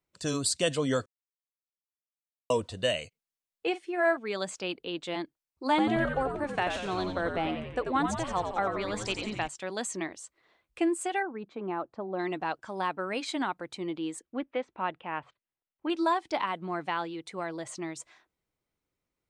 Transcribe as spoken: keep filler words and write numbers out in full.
to schedule your load today. If you're a real estate agent, lender, or professional in Burbank that wants to help our real estate investor listeners, consider reaching out to learn about collaboration opportunities with this podcast. We'd love to add more value to our listeners,